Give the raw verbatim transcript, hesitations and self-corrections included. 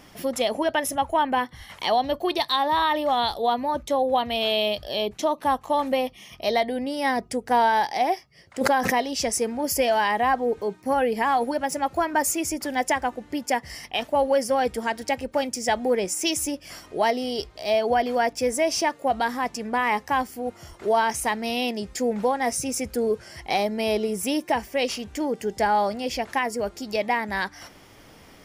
Fute huyo hapa anasema kwamba e, wamekuja Al-Ahly wa, wa moto wametoka e, kombe e, la dunia tuka eh tukawakalisha sembuse wa Arabu upori hao. Huyo anasema kwamba sisi tunataka kupita e, kwa uwezo wetu, hatutaki pointi za bure. Sisi wali e, waliwachezesha kwa bahati mbaya, kafu wa sameeni tu, mbona sisi tu e, melizika fresh tu, tutaonyesha kazi wakija dana